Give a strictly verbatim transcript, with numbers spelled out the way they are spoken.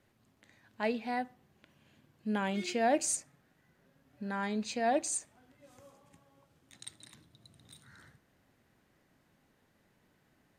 I have nine shirts. Nine shirts.